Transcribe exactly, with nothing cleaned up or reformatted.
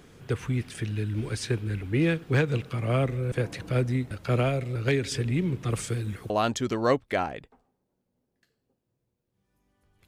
تفويت في المؤسسات المعلومية، وهذا القرار في اعتقادي قرار غير سليم من طرف الحكومة. On to the rope guide.